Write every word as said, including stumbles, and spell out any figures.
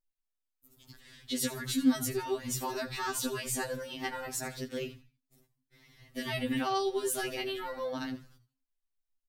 Just over two months ago, his father passed away suddenly and unexpectedly. The night of it all was like any normal one.